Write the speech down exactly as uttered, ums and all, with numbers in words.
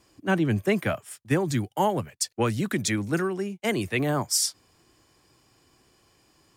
not even think of. They'll do all of it, while you can do literally anything else.